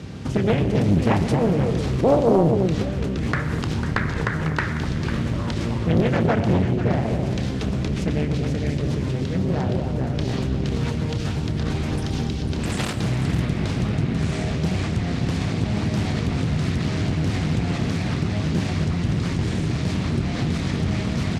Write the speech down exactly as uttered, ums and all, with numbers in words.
Canadian Jackson. Oh. Primera partida. Excelente, excelente, excelente. Bravo, bravo.